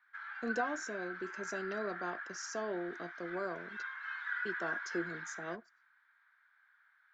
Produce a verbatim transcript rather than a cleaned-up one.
And also because I know about the soul of the world, he thought to himself.